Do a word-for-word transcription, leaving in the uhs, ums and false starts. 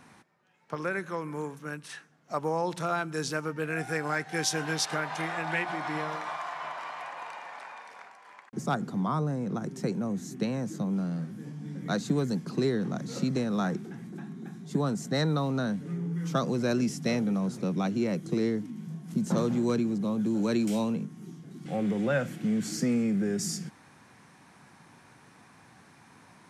political movement of all time. There's never been anything like this in this country, and maybe beyond. It's like Kamala ain't like take no stance on nothing. Like she wasn't clear. Like she didn't like, she wasn't standing on nothing. Trump was at least standing on stuff. Like he had clear, he told you what he was gonna do, what he wanted. On the left, you see this